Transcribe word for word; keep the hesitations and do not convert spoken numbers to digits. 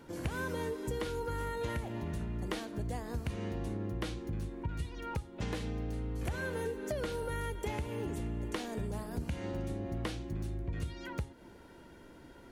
Come into my life and knock me down. Come into my days and turn around.